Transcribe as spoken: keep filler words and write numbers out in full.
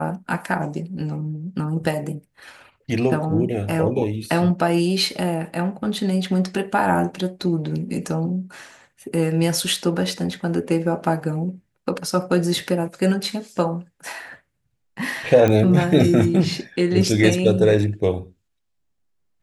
acabe, não, não impedem. Que Então, loucura, é, olha o- é isso. um país, é, é um continente muito preparado para tudo. Então, é, me assustou bastante quando teve o apagão. O pessoal ficou desesperado porque não tinha pão. Caramba, Mas eles português para têm. trás de pão.